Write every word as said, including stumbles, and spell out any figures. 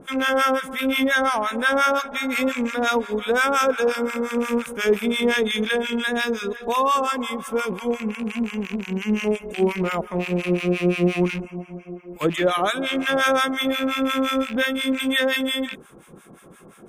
في أعناقهم أغلالا فهي إلى الأذقان فهم مقمحون وجعلنا من بين يديهم